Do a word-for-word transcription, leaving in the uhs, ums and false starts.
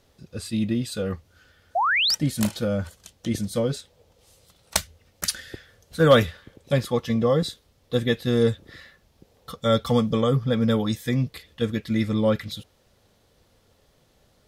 a C D, so decent, uh, decent size. So anyway, thanks for watching, guys. Don't forget to uh, comment below, let me know what you think. Don't forget to leave a like and subscribe.